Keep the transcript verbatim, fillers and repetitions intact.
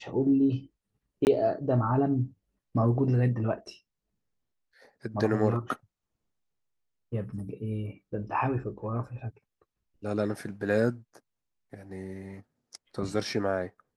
هقول لي ايه اقدم علم موجود لغايه دلوقتي ما اتغيرش؟ الدنمارك. يا ابن الايه ده، انت حاوي في الجغرافيا شكلك. لا لا، انا في البلاد يعني متهزرش معايا.